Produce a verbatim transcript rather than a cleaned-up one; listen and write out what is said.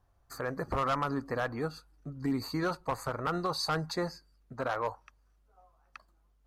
Diferentes programas literarios dirigidos por Fernando Sánchez Dragó.